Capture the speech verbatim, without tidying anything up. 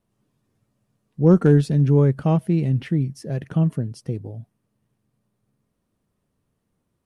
Workers enjoy coffee and treats at conference table.